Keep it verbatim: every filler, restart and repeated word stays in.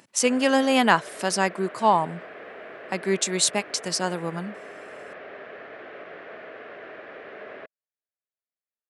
Singularly enough, as I grew calm, I grew to respect this other woman.